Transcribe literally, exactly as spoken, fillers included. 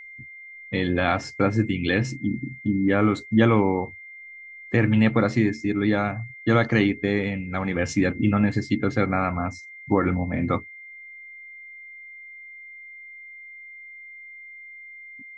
en las clases de inglés y, y ya los, ya lo terminé, por así decirlo, ya, ya lo acredité en la universidad y no necesito hacer nada más por el momento.